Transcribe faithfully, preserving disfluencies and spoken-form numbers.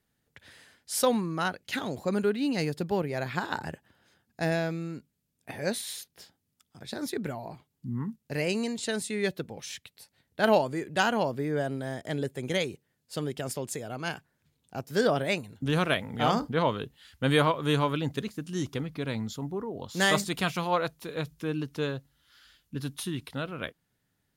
Sommar, kanske, men då är det inga göteborgare här. Um, höst, det känns ju bra. Mm. Regn känns ju göteborgskt. Där har vi, där har vi ju en, en liten grej som vi kan stoltsera med. Att vi har regn. Vi har regn, ja, ja. Det har vi. Men vi har, vi har väl inte riktigt lika mycket regn som Borås. Nej. Fast vi kanske har ett, ett lite, lite tyknare regn.